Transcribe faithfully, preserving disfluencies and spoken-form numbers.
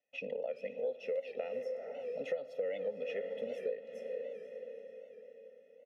nationalizing all church lands and transferring ownership to the state.